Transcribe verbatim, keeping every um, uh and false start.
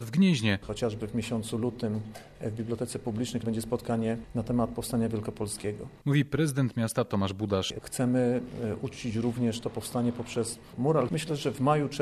w Gnieźnie. Chociażby w miesiącu lutym w Bibliotece Publicznej będzie spotkanie na temat Powstania Wielkopolskiego. Mówi prezydent miasta Tomasz Budasz. Chcemy uczcić również to powstanie poprzez mural. Myślę, że w maju